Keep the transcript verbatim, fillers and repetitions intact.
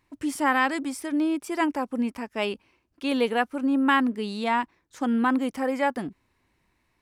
Officer आरो बिसोरनि थिरांथाफोरनि थाखाय गेलेग्राफोरनि मान गैयैआ सन्मान गैथारै जादों।